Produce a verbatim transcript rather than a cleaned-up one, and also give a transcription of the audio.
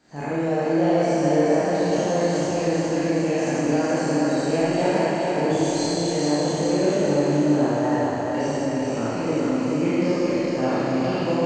Arroyo da Vida es una de las grandes mejoras en gestión de transferencias ambulantes de la presidencia en los sistemas de datos públicos de coordinación laboral. Esta información de conocimiento, trabajo en equipo,